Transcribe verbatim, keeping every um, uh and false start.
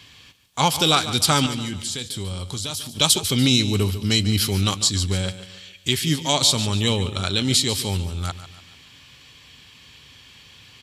After like the time when you'd said to her, because that's that's what for me would have made me feel nuts, is where if you've asked someone, yo, like, let me see your phone, man, like,